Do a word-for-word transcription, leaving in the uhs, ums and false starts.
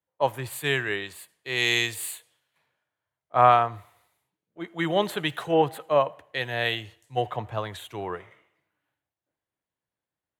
of this series is um, we, we want to be caught up in a more compelling story.